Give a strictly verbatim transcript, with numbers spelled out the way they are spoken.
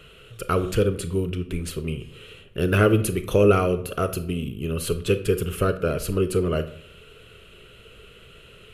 I would tell them to go do things for me. And having to be called out, had to be, you know, subjected to the fact that somebody told me like,